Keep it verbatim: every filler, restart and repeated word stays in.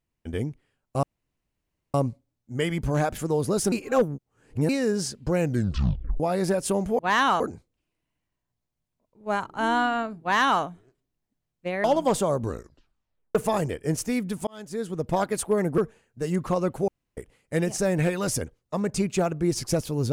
Uh, um, maybe perhaps for those listening, you know, is branding. Why is that so important? Wow. Well, uh, wow. Very All of us are a brand. Define it. And Steve defines his with a pocket square and a group that you color coordinate. And it's yeah. saying, hey, listen, I'm going to teach you how to be as successful as